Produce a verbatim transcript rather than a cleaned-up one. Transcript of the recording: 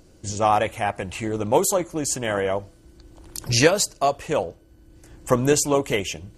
exotic happened here. The most likely scenario, just uphill from this location,